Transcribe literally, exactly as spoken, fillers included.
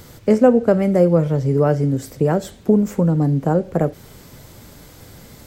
És l'abocament d'aigües residuals industrials punt fonamental per a